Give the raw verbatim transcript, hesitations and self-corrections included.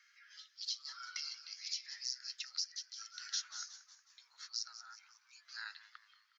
ikinyamitende ikinyabiziga cyose kigendeshwa n'ingufu z'abantu nk'igare